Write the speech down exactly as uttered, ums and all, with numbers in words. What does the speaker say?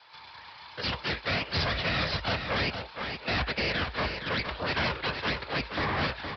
Things such as a freight navigator from three point oh to three point five.